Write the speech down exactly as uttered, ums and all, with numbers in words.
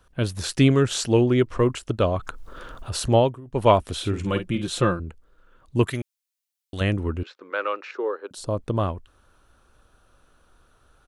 As the steamer slowly approached the dock, a small group of officers might be discerned, looking landward as the men on shore had sought them out.